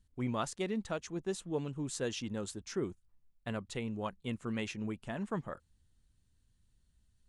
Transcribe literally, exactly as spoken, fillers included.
We must get in touch with this woman who says she knows the truth and obtain what information we can from her.